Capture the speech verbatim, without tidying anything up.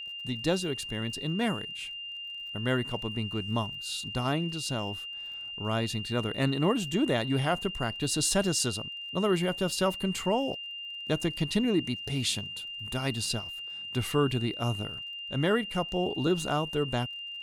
the desert experience in marriage. A married couple being good monks, dying to self, rising together. And in order to do that, you have to practice asceticism. In other words, you have to have self-control. You have to continually be patient, die to self, defer to the other. A married couple lives out their back